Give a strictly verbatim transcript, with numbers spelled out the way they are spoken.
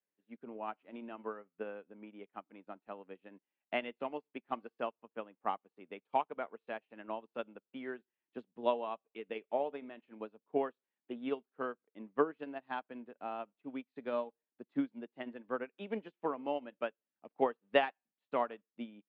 is you can watch any number of the, the media companies on television, and it almost becomes a self-fulfilling prophecy. They talk about recession, and all of a sudden the fears just blow up. It, they all they mentioned was, of course, the yield curve inversion that happened uh, two weeks ago, the twos and the tens inverted, even just for a moment. But of course, that started the